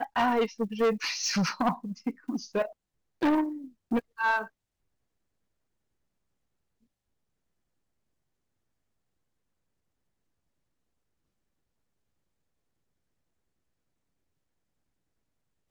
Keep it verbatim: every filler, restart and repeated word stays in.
ah, il faut que j'aille plus souvent des concerts. Mais, euh,